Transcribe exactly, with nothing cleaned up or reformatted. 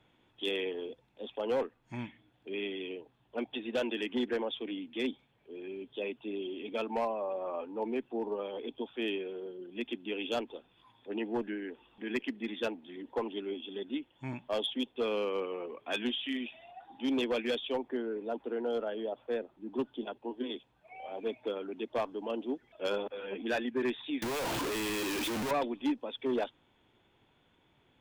qui est espagnol, mm. et un président délégué, Ibrahima Sori Gueye, euh, qui a été également euh, nommé pour euh, étoffer euh, l'équipe dirigeante au niveau de, de l'équipe dirigeante, du, comme je, le, je l'ai dit. Mm. Ensuite, euh, à l'issue d'une évaluation que l'entraîneur a eu à faire du groupe qu'il a trouvé avec euh, le départ de Mandjou, euh, il a libéré six joueurs. Et je dois vous dire, parce qu'il y a